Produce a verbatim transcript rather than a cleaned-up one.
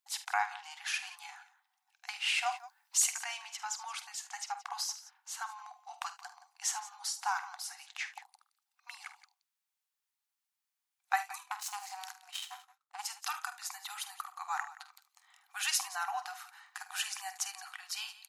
правильные решения. А еще всегда иметь возможность задать вопрос самому опытному и самому старому советчику – миру. Одни о всех земных вещах видят только безнадежный круговорот. В жизни народов, как в жизни отдельных людей,